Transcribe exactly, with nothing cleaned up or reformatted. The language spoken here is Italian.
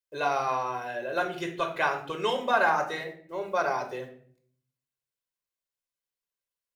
la l'amichetto accanto. Non barate, non barate.